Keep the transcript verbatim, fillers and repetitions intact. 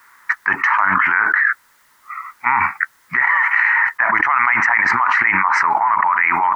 the toned look. Mm. That we're trying to maintain as much lean muscle on a body while